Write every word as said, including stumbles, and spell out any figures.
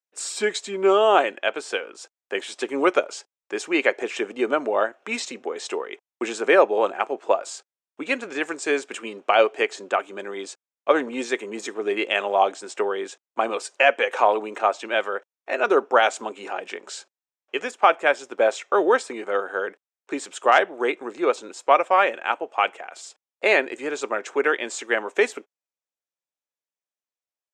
sixty-nine episodes. Thanks for sticking with us. This week I pitched a video memoir, Beastie Boys Story, which is available on Apple Plus. We get into the differences between biopics and documentaries, other music and music-related analogs and stories, my most epic Halloween costume ever, and other brass monkey hijinks. If this podcast is the best or worst thing you've ever heard, please subscribe, rate, and review us on Spotify and Apple Podcasts. And if you hit us up on our Twitter, Instagram, or Facebook